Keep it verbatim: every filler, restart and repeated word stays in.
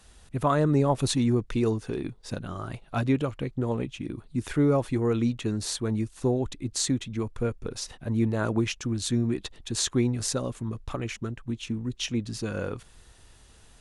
"If I am the officer you appeal to," said I, "I do not acknowledge you. You threw off your allegiance when you thought it suited your purpose, and you now wish to resume it to screen yourself from a punishment which you richly deserve."